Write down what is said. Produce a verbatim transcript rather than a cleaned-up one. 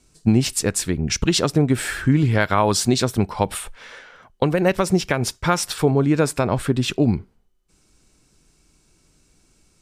nichts erzwingen. Sprich aus dem Gefühl heraus, nicht aus dem Kopf. Und wenn etwas nicht ganz passt, formulier das dann auch für dich um.